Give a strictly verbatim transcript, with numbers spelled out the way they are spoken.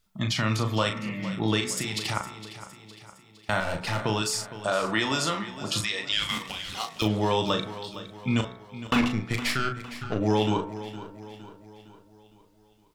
in terms of like late stage cap, uh, capitalist uh, realism, which is the idea of the world like no, no one can picture a world